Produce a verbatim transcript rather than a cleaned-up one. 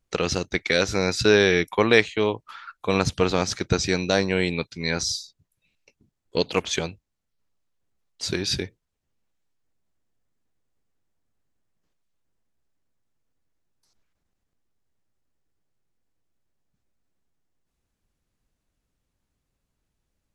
O sea, te quedas en ese colegio con las personas que te hacían daño y no tenías otra opción. Sí, sí.